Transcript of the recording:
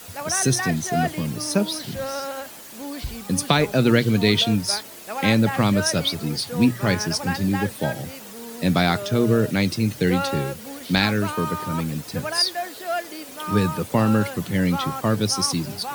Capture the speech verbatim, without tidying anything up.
assistance in the form of subsidies. In spite of the recommendations and the promised subsidies, wheat prices continued to fall, and by October nineteen thirty-two, matters were becoming intense, with the farmers preparing to harvest the season's